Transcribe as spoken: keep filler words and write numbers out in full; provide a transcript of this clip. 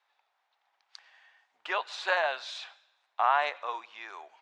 Guilt says, I owe you.